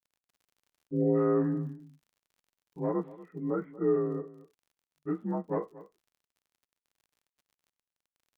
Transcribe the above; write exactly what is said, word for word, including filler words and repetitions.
Ähm, war das vielleicht äh, Bismarck? War,